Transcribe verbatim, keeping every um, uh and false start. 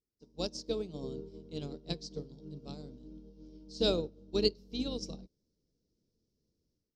of what's going on in our external environment. So what it feels like